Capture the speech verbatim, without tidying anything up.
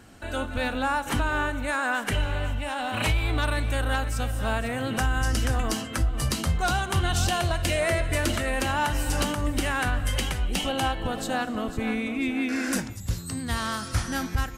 Per la Spagna rimarrà in terrazzo a fare il bagno con una scialla che piangerà sogna in quell'acqua Chernobyl. No, non parto